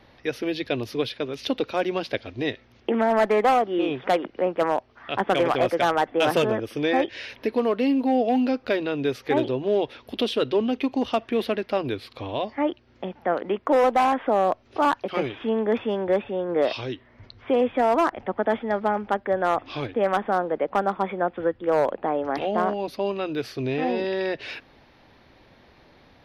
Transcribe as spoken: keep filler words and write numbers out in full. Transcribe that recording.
休み時間の過ごし方です。ちょっと変わりましたからね。今まで通りしっかり勉強も、うん、遊びも頑張っています。そうなんですね。はい、で、この連合音楽会なんですけれども、はい、今年はどんな曲を発表されたんですか？はい。えっと、リコーダー奏は、えっと、はい、シングシングシング。はい。斉唱は、えっと、今年の万博のテーマソングで、はい、この星の続きを歌いました。おー、そうなんですね。はい。